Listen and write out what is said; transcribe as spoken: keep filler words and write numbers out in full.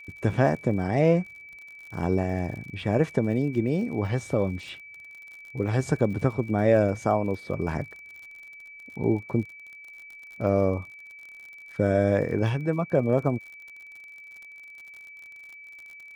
اتفقت معاه على مش عارف تمانين جنيه وحصة وامشي. والحصة كانت بتاخد معايا ساعة ونص ولا حاجة. وكنت اه فلحد ما كان رقم.